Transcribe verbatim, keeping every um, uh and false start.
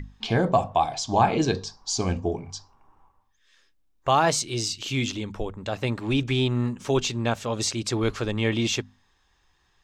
care about bias? Why is it so important? Bias is hugely important. I think we've been fortunate enough, obviously, to work for the Neuro Leadership